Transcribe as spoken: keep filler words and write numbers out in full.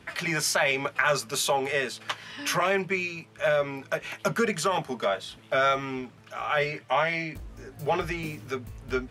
exactly the same as the song is. Try and be um, a, a good example, guys. Um, I, I, one of the, the the